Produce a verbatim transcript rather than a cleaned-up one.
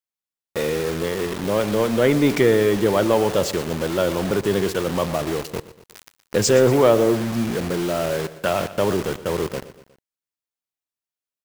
Eh, no, no, no hay ni que llevarlo a votación, en verdad. El hombre tiene que ser el más valioso. Ese jugador, en verdad, está, está brutal, está brutal.